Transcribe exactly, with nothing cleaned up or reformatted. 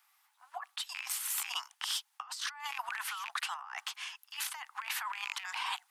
What do you think Australia would have looked like if that referendum had